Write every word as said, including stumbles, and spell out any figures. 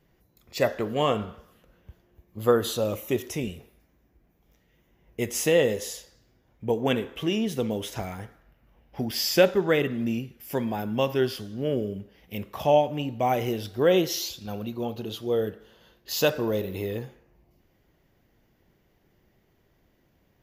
chapter one, verse uh, fifteen. It says, "But when it pleased the Most High, who separated me from my mother's womb and called me by his grace." Now, when you go into this word separated here,